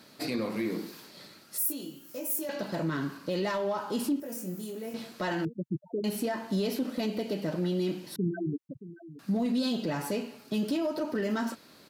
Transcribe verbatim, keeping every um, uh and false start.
en los ríos. Sí, es cierto, Germán. El agua es imprescindible para nuestra existencia y es urgente que termine su manejo. Muy bien, clase. ¿En qué otros problemas